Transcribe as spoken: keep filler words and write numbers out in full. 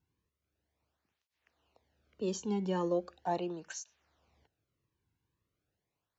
Песня «Диалог» А ремикс.